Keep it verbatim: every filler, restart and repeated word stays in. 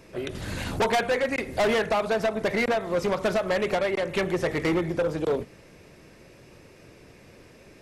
वो कहते हैं कि जी ये अल्ताफ हुसैन साहब की तकरीर है, वसीम अख्तर साहब मैं नहीं कर रहा, ये एमक्यूएम की सेक्रेटेरिएट की तरफ से जो